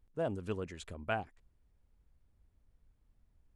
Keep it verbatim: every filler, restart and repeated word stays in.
Then the villagers come back.